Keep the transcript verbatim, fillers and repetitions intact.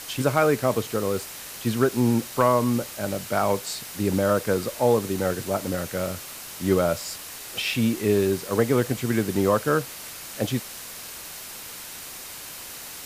She's a highly accomplished journalist. She's written from and about the Americas, all over the Americas, Latin America, U S. She is a regular contributor to The New Yorker, and she's